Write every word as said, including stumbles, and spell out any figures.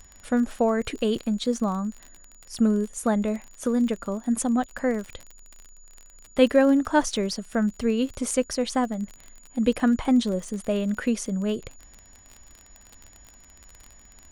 from four to eight inches long, smooth, slender, cylindrical, and somewhat curved. They grow in clusters of from three to six or seven, and become pendulous as they increase in weight.